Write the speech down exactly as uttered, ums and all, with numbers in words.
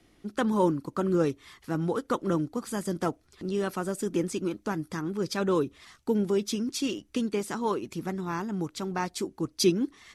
tâm hồn của con người và mỗi cộng đồng quốc gia dân tộc. Như Phó Giáo sư Tiến sĩ Nguyễn Toàn Thắng vừa trao đổi, cùng với chính trị, kinh tế xã hội thì văn hóa là một trong ba trụ cột chính